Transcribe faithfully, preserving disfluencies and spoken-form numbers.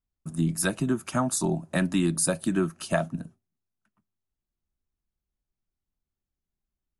of the Executive Council and the Executive Cabinet.